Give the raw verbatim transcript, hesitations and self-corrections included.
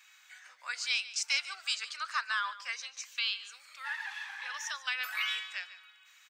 Ô, gente, teve um vídeo aqui no canal que a gente fez um tour pelo celular da Bonita.